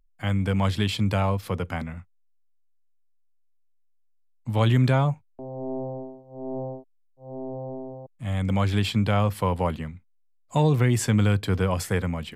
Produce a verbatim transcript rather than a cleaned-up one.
and the modulation dial for the panner. Volume dial and the modulation dial for volume. All very similar to the oscillator module.